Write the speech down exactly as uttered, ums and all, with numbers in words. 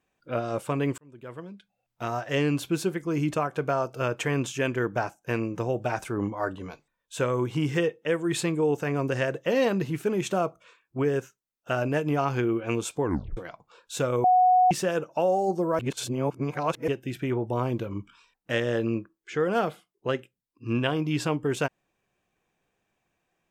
uh, funding from the government. Uh, and specifically, he talked about uh, transgender bath and the whole bathroom argument. So he hit every single thing on the head, and he finished up with uh, Netanyahu and the support of Israel. So he said all the right, you know, get these people behind him. And sure enough, like ninety some percent